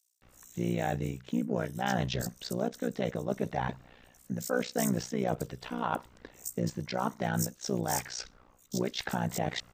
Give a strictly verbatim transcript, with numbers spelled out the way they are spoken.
the, uh, the Keyboard Manager. So let's go take a look at that. And the first thing to see up at the top is the drop down that selects which context